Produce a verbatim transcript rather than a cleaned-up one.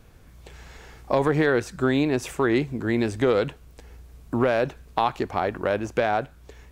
Over here is green is free, green is good. Red, occupied, red is bad.